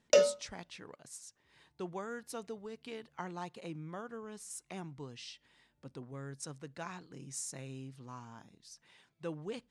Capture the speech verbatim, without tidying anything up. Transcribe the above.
is treacherous. The words of the wicked are like a murderous ambush, but the words of the godly save lives. The wicked